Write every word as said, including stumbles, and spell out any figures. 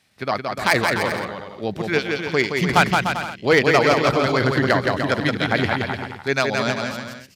知道知道太软了，我不是会批判，我也知道我要我也会睡觉，睡觉的病人还厉害，所以呢，我们